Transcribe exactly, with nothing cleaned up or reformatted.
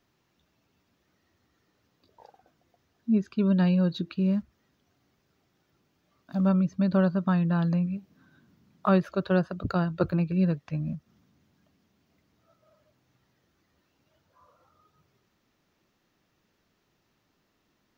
इसकी बुनाई हो चुकी है। अब हम इसमें थोड़ा सा पानी डाल देंगे और इसको थोड़ा सा पका पकने के लिए रख देंगे।